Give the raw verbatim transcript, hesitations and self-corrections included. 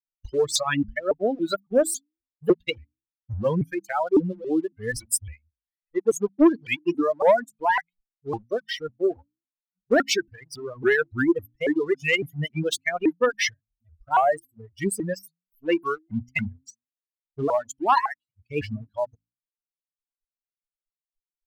porcine parable is, of course, the pig, a lone fatality in the war that bears its name. It was reportedly either a large black or Berkshire bull. Berkshire pigs are a rare breed of pig originating from the English county of Berkshire, and prized for their juiciness, flavor, and tenderness. The large black, occasionally called the